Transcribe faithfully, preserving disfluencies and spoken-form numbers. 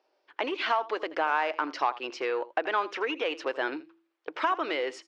I need help with a guy I'm talking to. I've been on three dates with him. The problem is,